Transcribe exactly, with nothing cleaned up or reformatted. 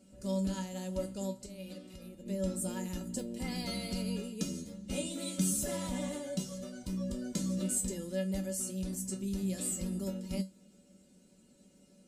All night I work all day to pay the bills I have to pay. Ain't it sad? And still there never seems to be a single penny.